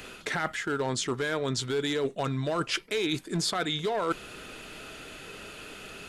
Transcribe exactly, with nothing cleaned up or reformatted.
captured on surveillance video on March eighth inside a yard